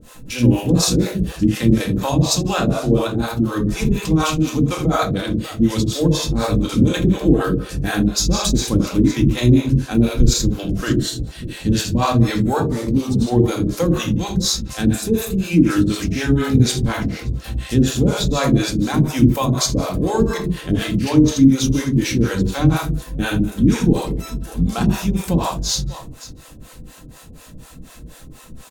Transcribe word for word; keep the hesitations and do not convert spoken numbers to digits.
Joel Lessig became a cult celeb when, after repeated clashes with the Vatican, he was forced out of the Dominican order and subsequently became an Episcopal priest. His body of work includes more than thirty books and fifty years of sharing his passion. His website is matthew fox dot org, and he joins me this week to share his path and new book, Matthew Fox.